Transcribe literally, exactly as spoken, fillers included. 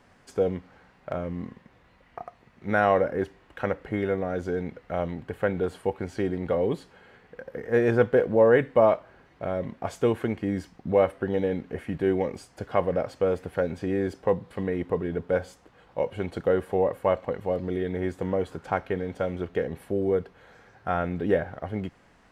Them um, now that is kind of penalising um, defenders for conceding goals. It is a bit worried, but um, I still think he's worth bringing in if you do want to cover that Spurs defence. He is, prob for me, probably the best option to go for at five point five million. He's the most attacking in terms of getting forward, and yeah, I think he